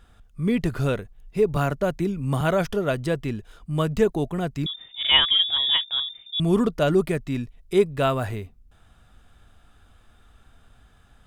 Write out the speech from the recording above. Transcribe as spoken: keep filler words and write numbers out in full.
मिठघर हे भारतातील महाराष्ट्र राज्यातील मध्य कोकणातील मुरूड तालुक्यातील एक गाव आहे.